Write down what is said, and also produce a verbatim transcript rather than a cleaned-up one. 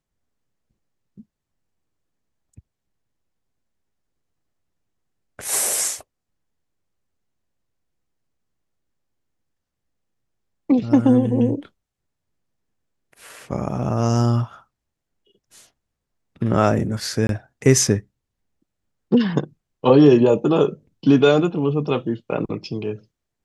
Al, fa. Ay, no sé. S. Oye, ya te lo... Literalmente te puse otra pista, no chingues.